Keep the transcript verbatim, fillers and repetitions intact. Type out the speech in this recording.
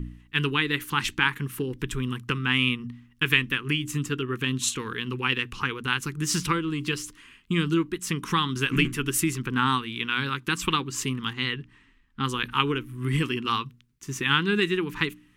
and the way they flash back and forth between like the main event that leads into the revenge story and the way they play with that. It's like, this is totally just, you know, little bits and crumbs that mm-hmm. lead to the season finale, you know? Like, that's what I was seeing in my head. I was like, I would have really loved to see. I know they did it with Hate,